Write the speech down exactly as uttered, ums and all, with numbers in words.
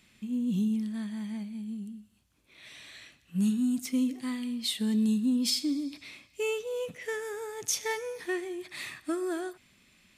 未来，你最爱说你是一颗尘埃。哦哦